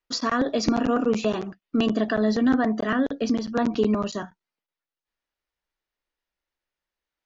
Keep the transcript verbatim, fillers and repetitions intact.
El dorsal és marró rogenc, mentre que la zona ventral és més blanquinosa.